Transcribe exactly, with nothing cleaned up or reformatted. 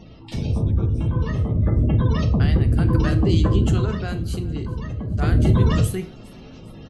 Aynen kanka, bende ilginç olan, ben şimdi daha önce bir kursa